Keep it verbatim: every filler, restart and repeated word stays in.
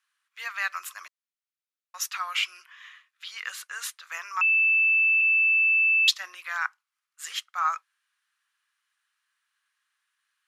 Wir werden uns nämlich austauschen, wie es ist, wenn man ständiger sichtbar